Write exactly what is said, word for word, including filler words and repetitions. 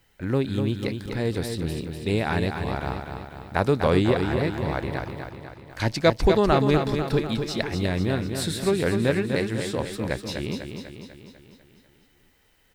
로 이미 깨끗하여졌으니 내 안에 거하라. 나도 너희 안에 거하리라. 가지가 포도나무에 붙어 있지 아니하면 스스로 열매를 내줄 수 없음같이